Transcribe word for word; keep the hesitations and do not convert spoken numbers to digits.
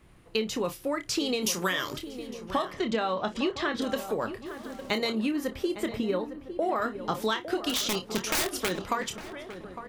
into a fourteen inch round. Poke the dough a few times with a fork, and then use a pizza peel or a flat cookie sheet to transfer the parchment.